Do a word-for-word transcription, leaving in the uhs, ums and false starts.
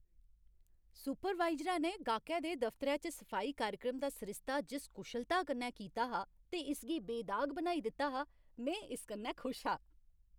सुपरवाइजरै ने गाह्कै दे दफतरै च सफाई कार्यक्रम दा सरिस्ता जिस कुशलता कन्नै कीता हा ते इसगी बेदाग बनाई दित्ता हा, में इस कन्नै खुश हा।